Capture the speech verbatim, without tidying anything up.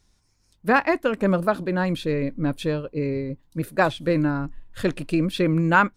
והאתר כמרווח ביניים שמאפשר אה, מפגש בין החלקיקים, שהם